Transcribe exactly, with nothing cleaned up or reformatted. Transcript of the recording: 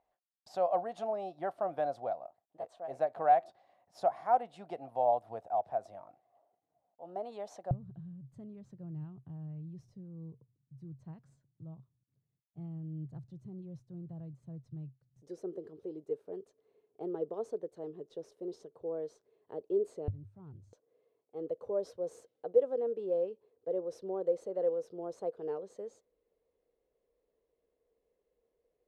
So originally, you're from Venezuela. That's right. Is that correct? So how did you get involved with Al Pazian? Well, many years ago, uh, ten years ago now, I used to do tax law. And after ten years doing that, I decided to make to do something completely different. And my boss at the time had just finished a course at INSEAD in France. And the course was a bit of an M B A, but it was more, they say that it was more psychoanalysis.